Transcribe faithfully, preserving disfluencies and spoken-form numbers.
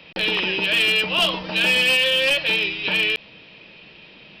Hey, hey, whoa, hey, hey, hey.